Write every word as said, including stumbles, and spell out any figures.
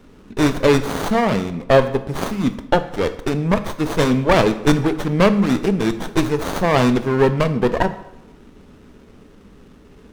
is a sign of the perceived object in much the same way in which a memory image is a sign of a remembered object.